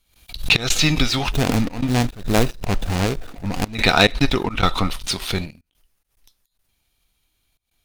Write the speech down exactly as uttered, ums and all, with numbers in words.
Kerstin besuchte ein Online-Vergleichsportal, um eine geeignete Unterkunft zu finden.